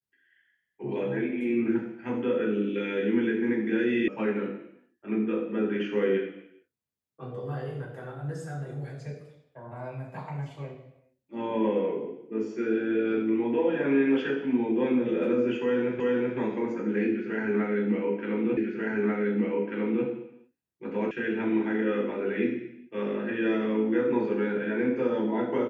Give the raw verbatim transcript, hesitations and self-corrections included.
وبعدين هبدأ ال- يوم الاثنين الجاي فاينل. هنبدأ بدري شوية. انت الله يعينك، انا لسه هبدا يوم واحد ستة، انا مرتاح انا شويه. اه بس آه، الموضوع يعني انا شايف الموضوع ان الألذ شوية ان احنا نخلص قبل العيد، بتريح دماغك بقى والكلام ده بتريح دماغك بقى والكلام ده ما تقعدش شايل هم حاجة بعد العيد. فهي وجهات نظر، يعني انت معاك وقت